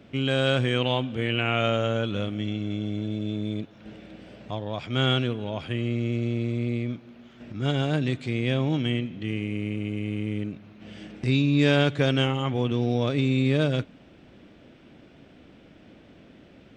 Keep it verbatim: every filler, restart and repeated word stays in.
لله رب العالمين الرحمن الرحيم مالك يوم الدين إياك نعبد وإياك